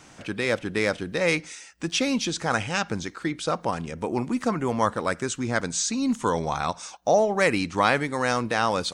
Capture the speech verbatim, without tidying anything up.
after day after day after day, the change just kind of happens. It creeps up on you. But when we come into a market like this we haven't seen for a while, already driving around Dallas